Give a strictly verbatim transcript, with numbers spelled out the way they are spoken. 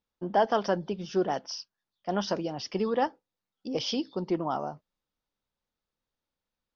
espantat els antics jurats, que no sabien escriure, i així continuava.